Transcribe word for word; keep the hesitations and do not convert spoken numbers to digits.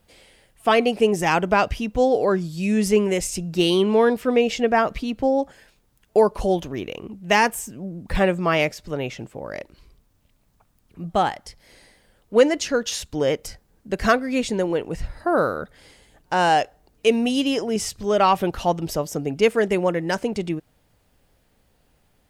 finding things out about people or using this to gain more information about people, or cold reading. That's kind of my explanation for it. But when the church split, the congregation that went with her uh, immediately split off and called themselves something different. They wanted nothing to do with